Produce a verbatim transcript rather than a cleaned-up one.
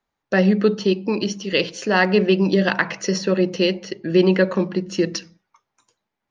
Bei Hypotheken ist die Rechtslage wegen ihrer Akzessorität weniger kompliziert.